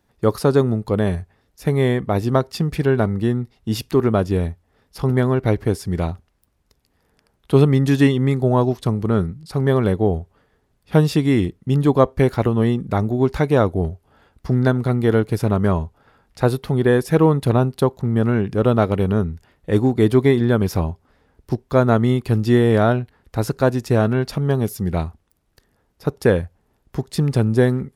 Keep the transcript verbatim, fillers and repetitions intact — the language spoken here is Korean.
역사적 문건에 생애의 마지막 친필을 남긴 이십 도를 맞이해 성명을 발표했습니다. 조선민주주의 인민공화국 정부는 성명을 내고 현식이 민족 앞에 가로놓인 난국을 타개하고 북남 관계를 개선하며 자주통일의 새로운 전환적 국면을 열어나가려는 애국애족의 일념에서 북과 남이 견지해야 할 다섯 가지 제안을 천명했습니다. 첫째, 북침 전쟁